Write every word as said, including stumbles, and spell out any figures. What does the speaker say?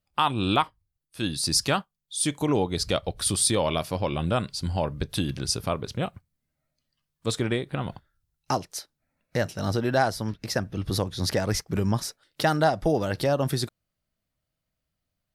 alla fysiska, psykologiska och sociala förhållanden som har betydelse för arbetsmiljön. Vad skulle det kunna vara? Allt, egentligen. Alltså det är det här som exempel på saker som ska riskbedömas. Kan det här påverka de fysikaliska